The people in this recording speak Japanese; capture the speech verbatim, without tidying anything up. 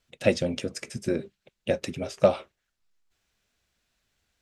体調に気をつけつつやっていきますか。